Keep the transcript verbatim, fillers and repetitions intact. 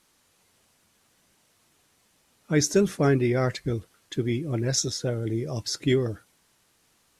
I still find the article to be unnecessarily obscure.